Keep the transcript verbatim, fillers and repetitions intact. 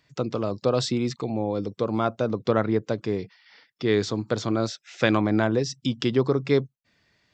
tanto la doctora Osiris como el doctor Mata, el doctor Arrieta, que, que son personas fenomenales y que yo creo que